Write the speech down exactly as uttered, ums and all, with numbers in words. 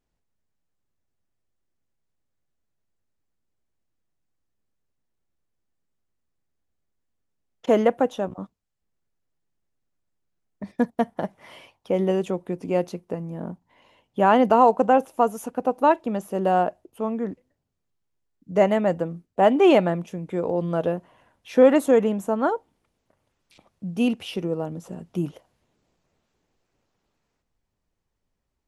Kelle paça mı? Kelle de çok kötü gerçekten ya. Yani daha o kadar fazla sakatat var ki mesela Songül, denemedim. Ben de yemem çünkü onları. Şöyle söyleyeyim sana. Dil pişiriyorlar mesela, dil.